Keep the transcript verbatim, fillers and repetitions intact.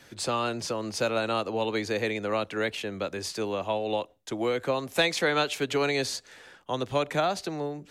Good signs on Saturday night. The Wallabies are heading in the right direction, but there's still a whole lot to work on. Thanks very much for joining us on the podcast, and we'll